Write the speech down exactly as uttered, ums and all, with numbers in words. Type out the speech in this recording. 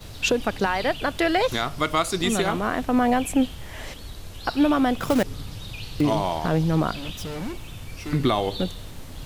Schön verkleidet, natürlich. Ja, was warst du dieses Jahr? Mal einfach mal einen ganzen... Hab nochmal meinen Krümmel. Oh. Habe ich nochmal. Schön blau. Mit